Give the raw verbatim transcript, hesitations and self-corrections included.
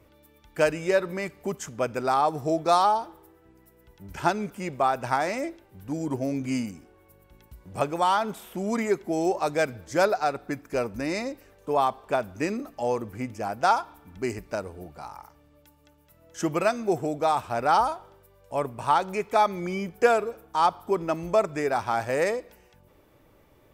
Career में कुछ बदलाव होगा, धन की बाधाएं दूर होंगी। भगवान सूर्य को अगर जल अर्पित कर दें तो आपका दिन और भी ज्यादा बेहतर होगा। शुभ रंग होगा हरा और भाग्य का मीटर आपको नंबर दे रहा है